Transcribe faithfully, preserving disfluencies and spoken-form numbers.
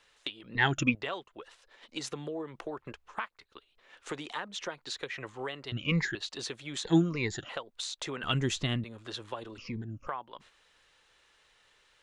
theme now to be dealt with is the more important practically, for the abstract discussion of rent and interest is of use only as it helps to an understanding of this vital human problem.